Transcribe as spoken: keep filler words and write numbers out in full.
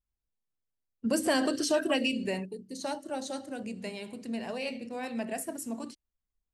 بص انا كنت شاطره جدا، كنت شاطره شاطره جدا يعني، كنت من الاوائل بتوع المدرسه، بس ما كنتش